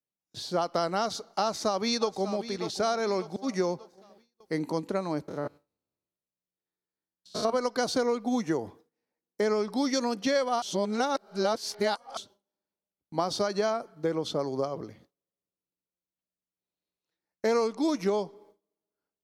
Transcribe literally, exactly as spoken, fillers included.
Satanás ha sabido cómo utilizar el orgullo en contra nuestra. ¿Sabe lo que hace el orgullo? El orgullo nos lleva a sonar las más allá de lo saludable. El orgullo